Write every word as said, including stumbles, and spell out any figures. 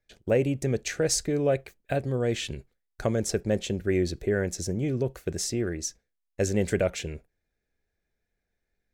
Lady Dimitrescu-like admiration. Comments have mentioned Ryu's appearance as a new look for the series, as an introduction.